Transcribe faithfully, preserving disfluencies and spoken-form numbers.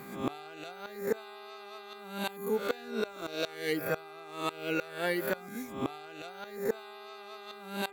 Malaika, aku pengen malaika, malaika, malaika.